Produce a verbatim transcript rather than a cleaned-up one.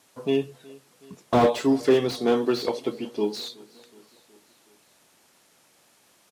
McCartney are two famous members of the Beatles.